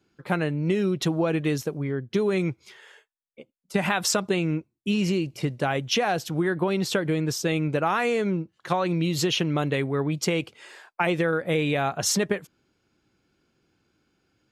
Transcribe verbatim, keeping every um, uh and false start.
kind of new to what it is that we are doing, to have something easy to digest, we're going to start doing this thing that I am calling Musician Monday, where we take either a, uh, a snippet